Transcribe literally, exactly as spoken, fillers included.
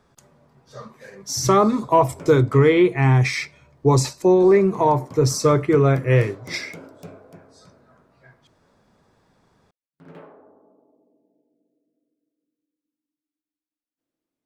Some of the grey ash was falling off the circular edge.